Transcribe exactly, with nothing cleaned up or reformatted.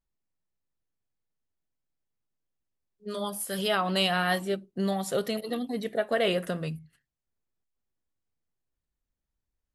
Nossa, real, né? A Ásia. Nossa, eu tenho muita vontade de ir pra Coreia também.